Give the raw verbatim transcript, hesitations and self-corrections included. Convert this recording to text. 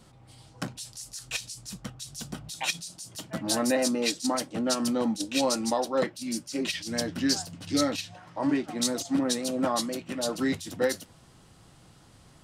My name is Mike and I'm number one. My reputation has just begun. I'm making this money and I'm making it rich, baby.